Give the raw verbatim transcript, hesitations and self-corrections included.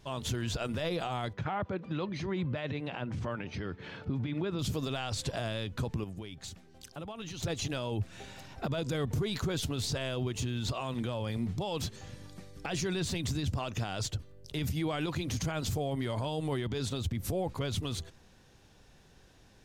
sponsors, and they are Carpet Luxury Bedding and Furniture, who've been with us for the last uh, couple of weeks. And I want to just let you know about their pre-Christmas sale, which is ongoing. But as you're listening to this podcast, if you are looking to transform your home or your business before Christmas,